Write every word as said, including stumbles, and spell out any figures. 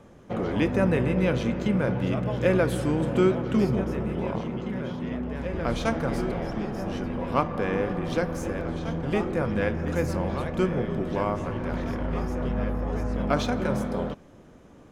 Que l'éternelle énergie qui m'habite est la source de tout mon pouvoir. À chaque instant, je me rappelle et j'accepte l'éternelle présence de mon pouvoir intérieur. À chaque instant,